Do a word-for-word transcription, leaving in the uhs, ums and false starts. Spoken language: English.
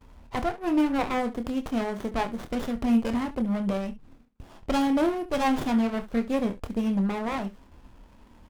I don't remember all of the details about the special thing that happened one day, but I know that I shall never forget it to the end of my life.